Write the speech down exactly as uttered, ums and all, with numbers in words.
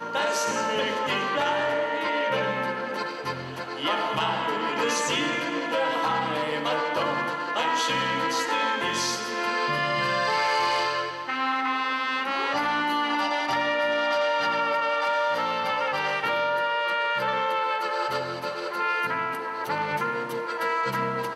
das möchte ich bleiben. Ja, meines in der Heimat doch am schönsten ist.